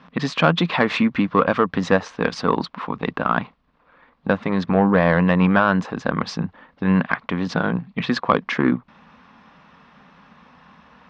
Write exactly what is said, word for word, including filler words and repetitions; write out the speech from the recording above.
It is tragic how few people ever possess their souls before they die. Nothing is more rare in any man, says Emerson, than an act of his own. It is quite true.